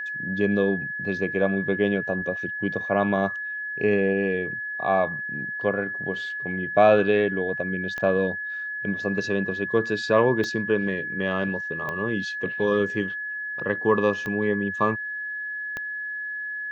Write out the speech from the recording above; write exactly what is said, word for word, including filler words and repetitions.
yendo desde que era muy pequeño, tanto a circuito Jarama, eh, a correr pues, con mi padre, luego también he estado en bastantes eventos de coches, es algo que siempre me, me ha emocionado, ¿no? Y si te puedo decir recuerdos muy de mi infancia,